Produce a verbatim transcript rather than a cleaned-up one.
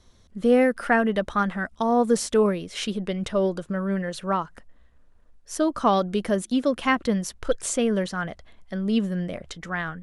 There crowded upon her all the stories she had been told of Marooner's Rock, so called because evil captains put sailors on it and leave them there to drown.